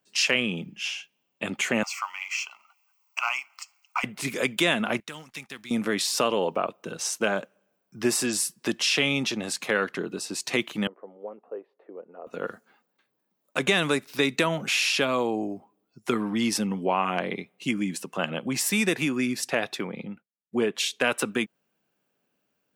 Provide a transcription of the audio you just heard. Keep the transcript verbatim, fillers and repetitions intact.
change and transformation. And I, I, again, I don't think they're being very subtle about this, that this is the change in his character. This is taking him from one place to another. Again, like they don't show the reason why he leaves the planet. We see that he leaves Tatooine, which that's a big